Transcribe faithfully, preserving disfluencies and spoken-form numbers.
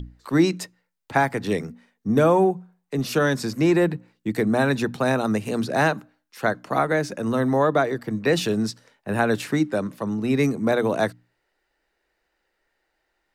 Greet packaging. No insurance is needed. You can manage your plan on the Hims app, track progress, and learn more about your conditions and how to treat them from leading medical experts.